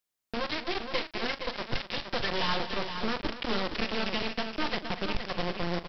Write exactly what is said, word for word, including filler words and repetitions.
Non esiste silenzio sul diritto dell'altro, ma tutto per l'organizzazione del capitalismo delle